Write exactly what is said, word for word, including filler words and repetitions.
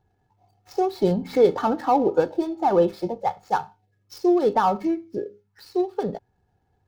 苏洵是唐朝武则天在位时的宰相，苏味道之子苏奋的